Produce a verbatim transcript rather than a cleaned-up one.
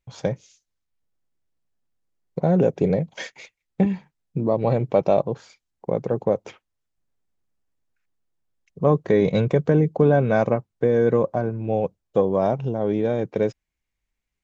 No sé. Ah, le atiné. Vamos empatados. Cuatro a cuatro. Ok, ¿en qué película narra Pedro Almodóvar la vida de tres?